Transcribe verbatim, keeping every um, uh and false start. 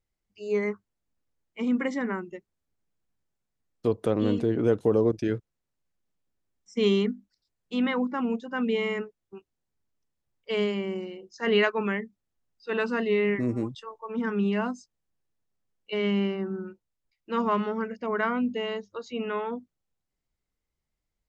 diez. Es impresionante. Y Totalmente de acuerdo contigo. sí, y me gusta mucho también eh, salir a comer. Suelo salir Ujú. mucho con mis amigas. em, Nos vamos a restaurantes o si no,